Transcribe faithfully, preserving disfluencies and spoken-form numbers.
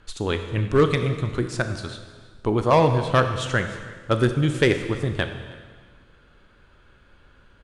slowly, in broken, incomplete sentences, but with all his heart and strength of the new faith within him.